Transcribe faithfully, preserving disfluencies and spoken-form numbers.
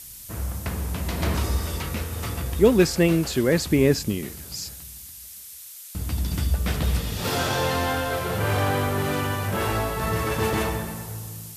You're listening to S B S News.